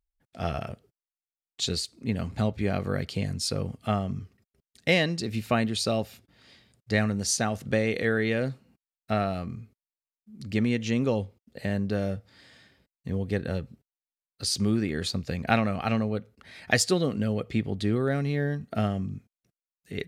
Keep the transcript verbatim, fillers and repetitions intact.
uh, just, you know, help you however I can. So, um, and if you find yourself down in the South Bay area, um, give me a jingle and, uh, and we'll get a, a smoothie or something. I don't know. I don't know what, I still don't know what people do around here. Um, it,